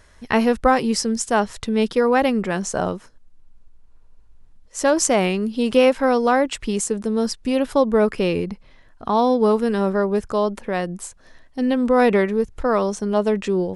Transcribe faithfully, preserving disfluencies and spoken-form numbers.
I have brought you some stuff to make your wedding dress of." So saying, he gave her a large piece of the most beautiful brocade, all woven over with gold threads, and embroidered with pearls and other jewels.